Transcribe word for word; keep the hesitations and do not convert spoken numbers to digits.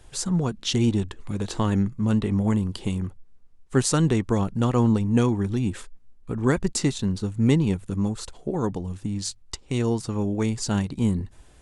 somewhat jaded by the time Monday morning came, for Sunday brought not only no relief, but repetitions of many of the most horrible of these tales of a wayside inn,